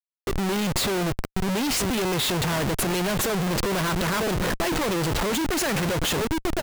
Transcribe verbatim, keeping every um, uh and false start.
need to meet the emission targets. I mean, that's something that's going to have to happen. I thought it was a thirty percent reduction.